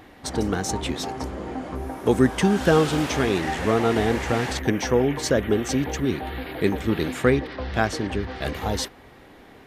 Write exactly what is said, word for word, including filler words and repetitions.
Boston, Massachusetts. Over two thousand trains run on Amtrak's controlled segments each week, including freight, passenger, and high-speed.